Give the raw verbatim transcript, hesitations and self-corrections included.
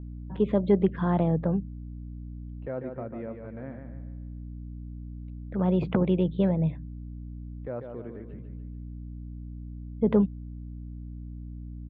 बाकी सब जो दिखा रहे हो तुम। क्या दिखा दिया मैंने? तुम्हारी स्टोरी देखी है मैंने। क्या स्टोरी देखी? जो तुम